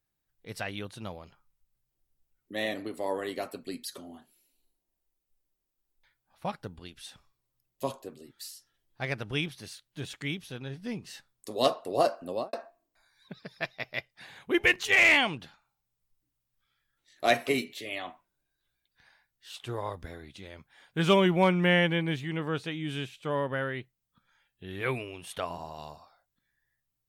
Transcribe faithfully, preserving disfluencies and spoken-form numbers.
It's I Yield to No One. Man, we've already got the bleeps going. Fuck the bleeps. Fuck the bleeps. I got the bleeps, the, the screeps, and the things. The what? The what? The what? We've been jammed! I hate jam. Strawberry jam. There's only one man in this universe that uses strawberry. Lone Star.